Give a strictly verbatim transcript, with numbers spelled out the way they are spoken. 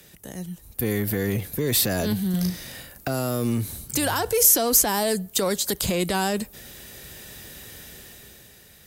Then. Very, very, very sad. Mm-hmm. Um, Dude, I'd be so sad if George Takei died.